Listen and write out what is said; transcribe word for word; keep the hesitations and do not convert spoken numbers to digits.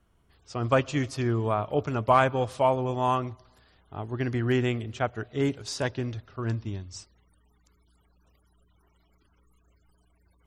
So I invite you to uh, open a Bible, follow along. Uh, we're going to be reading in chapter eight of Second Corinthians.